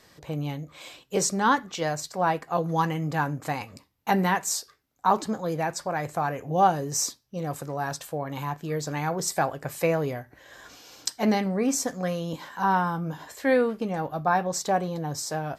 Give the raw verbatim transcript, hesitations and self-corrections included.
opinion is not just like a one and done thing. And that's ultimately, that's what I thought it was, you know, for the last four and a half years. And I always felt like a failure. And then recently, um, through, you know, a Bible study and a,